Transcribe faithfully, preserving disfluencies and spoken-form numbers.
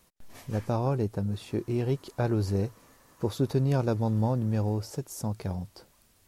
La parole est à Monsieur Éric Alauzet, pour soutenir l'amendement numéro sept cent quarante.